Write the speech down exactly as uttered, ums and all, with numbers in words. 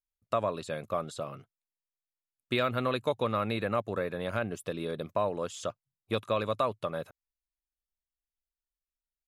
tavalliseen kansaan. Pian hän oli kokonaan niiden apureiden ja hännystelijöiden pauloissa, jotka olivat auttaneet